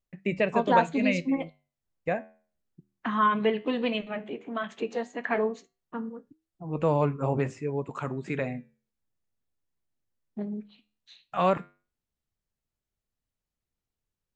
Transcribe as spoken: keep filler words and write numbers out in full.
Teacher से तो बनती नहीं थी क्या? हाँ बिल्कुल भी नहीं बनती थी मार्क्स टीचर से, खड़ूस हम। वो तो ऑब्वियसली वो तो खड़ूस ही रहे। और